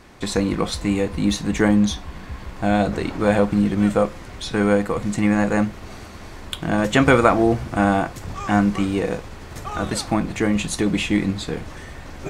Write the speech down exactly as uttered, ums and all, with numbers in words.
just saying you lost the, uh, the use of the drones uh, that were helping you to move up, so uh, got to continue with that then. Uh, jump over that wall, uh, and the uh, at this point the drone should still be shooting, so